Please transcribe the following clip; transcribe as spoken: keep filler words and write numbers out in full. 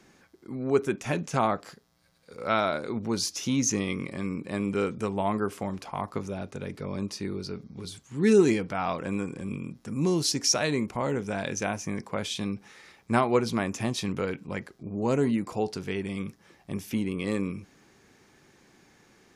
what the TED Talk uh, was teasing, and and the the longer form talk of that that I go into was a, was really about, and the, and the most exciting part of that is asking the question, not what is my intention, but like, what are you cultivating and feeding in?